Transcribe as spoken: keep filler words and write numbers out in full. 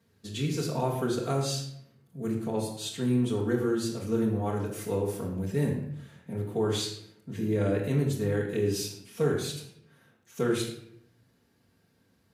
Jesus offers us what he calls streams or rivers of living water that flow from within. And of course, the uh, image there is thirst. Thirst